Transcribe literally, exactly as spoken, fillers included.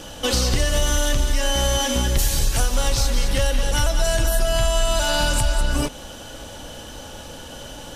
همش میگن